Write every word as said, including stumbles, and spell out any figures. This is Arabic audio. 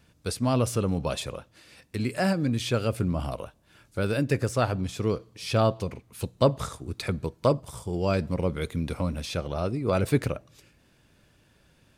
بس ما له صلة مباشرة. اللي أهم من الشغف المهارة. فإذا أنت كصاحب مشروع شاطر في الطبخ وتحب الطبخ، ووايد من ربعك يمدحون هالشغلة هذه. وعلى فكرة